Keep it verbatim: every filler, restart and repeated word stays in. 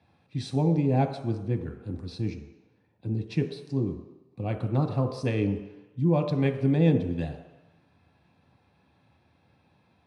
He swung the axe with vigor and precision, and the chips flew, but I could not help saying, "You ought to make the man do that."